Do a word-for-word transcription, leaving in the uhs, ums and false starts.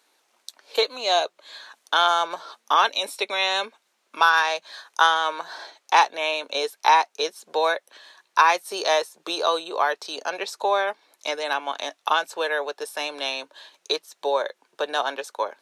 hit me up um, on Instagram. My um, at name is at It's Bourt, I T S B O U R T underscore. And then I'm on, on Twitter with the same name, It's Bourt, but no underscore.